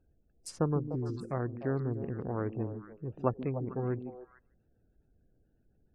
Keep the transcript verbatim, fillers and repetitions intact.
Some of these are German in origin, reflecting the origin